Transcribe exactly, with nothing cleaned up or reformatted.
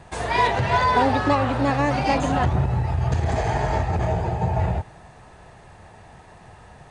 Ang gitna, ang gitna ka, gitna, gitna.